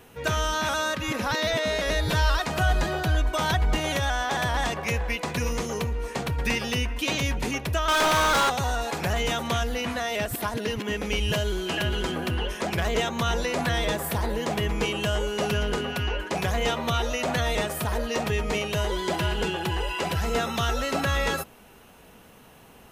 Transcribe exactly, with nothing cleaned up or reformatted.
तारी है लागल बाटे आग बिट्टू दिल के भीतर नया माल नया साल में मिलल नया माल नया साल में मिलल नया माल नया साल में मिलल नया माल